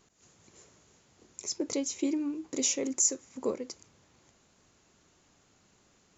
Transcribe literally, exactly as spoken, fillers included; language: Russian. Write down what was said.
смотреть фильм пришельцы в городе